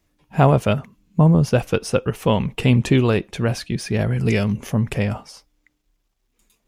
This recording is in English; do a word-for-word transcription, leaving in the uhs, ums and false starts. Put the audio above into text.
However, Momo's efforts at reform came too late to rescue Sierra Leone from chaos.